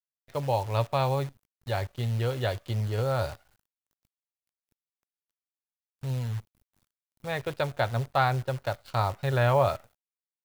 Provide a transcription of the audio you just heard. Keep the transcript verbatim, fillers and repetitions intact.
ก็บอกแล้วป้าว่าอยากกินเยอะอยากกินเยอะอืมแม่ก็จำกัดน้ำตาลจำกัดคาร์บให้แล้วอ่ะ